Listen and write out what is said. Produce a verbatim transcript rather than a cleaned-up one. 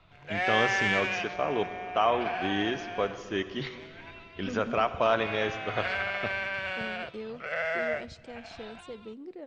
Então, assim, é o que você falou. Talvez, pode ser que eles atrapalhem minha história. É, eu, eu acho que a chance é bem grande.